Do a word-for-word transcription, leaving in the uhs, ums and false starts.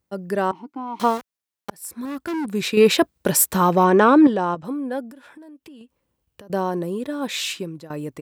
ग्राहकाः अस्माकं विशेषप्रस्तावानां लाभं न गृह्णन्ति तदा नैराश्यं जायते।